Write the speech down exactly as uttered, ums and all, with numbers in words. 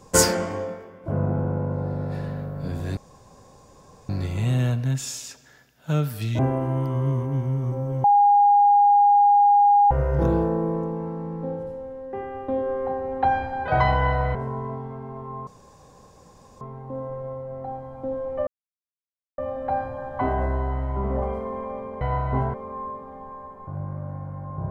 The nearness of you.